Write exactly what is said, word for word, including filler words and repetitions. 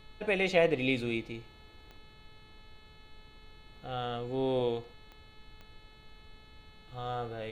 पहले शायद रिलीज़ हुई थी। आ, वो हाँ भाई